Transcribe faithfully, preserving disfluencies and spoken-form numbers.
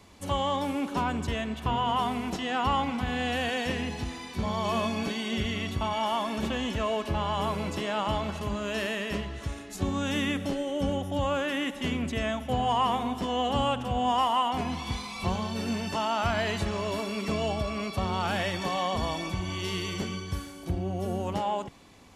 曾看见长江美，梦里长身有长江水，虽不会听见黄河壮，澎湃汹涌在梦里。古老